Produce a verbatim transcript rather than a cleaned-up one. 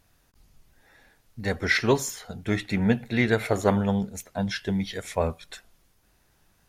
Der Beschluss durch die Mitgliederversammlung ist einstimmig erfolgt.